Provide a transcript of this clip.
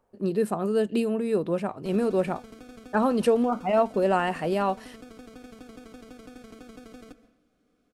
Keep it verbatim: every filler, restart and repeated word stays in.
你对房子的利用率有多少？也没有多少。然后你周末还要回来，还要